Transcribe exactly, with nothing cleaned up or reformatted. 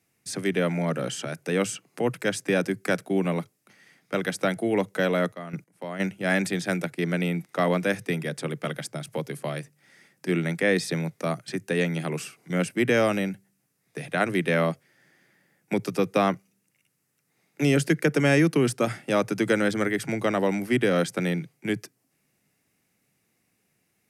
videomuodoissa, että jos podcastia tykkäät kuunnella pelkästään kuulokkeilla, joka on fine, ja ensin sen takia me niin kauan tehtiinkin, että se oli pelkästään Spotify-tyylinen keissi, mutta sitten jengi halusi myös videoa, niin tehdään video. Mutta tota, niin jos tykkäätte meidän jutuista ja olette tykännyt esimerkiksi mun kanavalla mun videoista, niin nyt